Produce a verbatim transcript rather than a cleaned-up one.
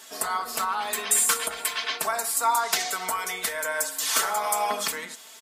Southside, west side, get the money, yeah, that's for sure. Streets.